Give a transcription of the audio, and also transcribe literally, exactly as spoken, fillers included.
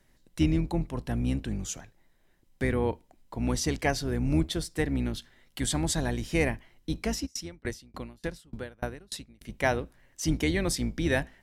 tiene un comportamiento inusual. Pero, como es el caso de muchos términos que usamos a la ligera y casi siempre sin conocer su verdadero significado, sin que ello nos impida